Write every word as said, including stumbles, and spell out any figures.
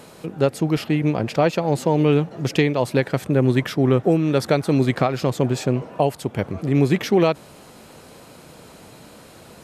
dazu geschrieben, ein Streicherensemble, bestehend aus Lehrkräften der Musikschule, um das Ganze musikalisch noch so ein bisschen aufzupeppen. Die Musikschule hat